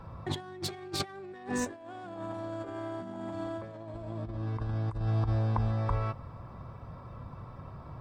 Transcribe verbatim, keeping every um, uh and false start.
装坚强的手。